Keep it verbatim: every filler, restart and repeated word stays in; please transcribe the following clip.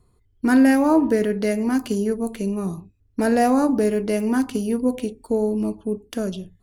Malewa obedo dek ma kiyubo ki ngom. Malewa obedo dek ma kiyubo ki koo ma pud toco.